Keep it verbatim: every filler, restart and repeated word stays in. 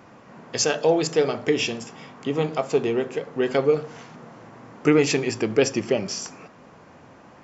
As I always tell my patients, even after they rec- recover, prevention is the best defense.